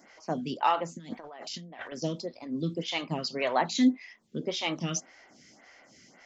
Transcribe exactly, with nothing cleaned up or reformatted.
of the August ninth election that resulted in Lukashenko's re-election. Lukashenko